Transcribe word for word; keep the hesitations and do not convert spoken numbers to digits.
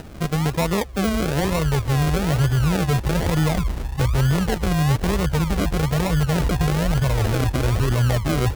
convocado un huelga indefinida en las oficinas del empresarial dependiente del Ministerio de Política Territorial de Zaragoza y los motivos.